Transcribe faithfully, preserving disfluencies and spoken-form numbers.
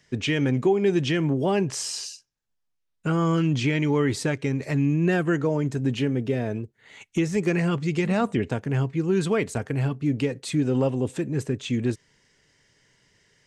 the gym and going to the gym once on January second and never going to the gym again isn't going to help you get healthier. It's not going to help you lose weight. It's not going to help you get to the level of fitness that you desire.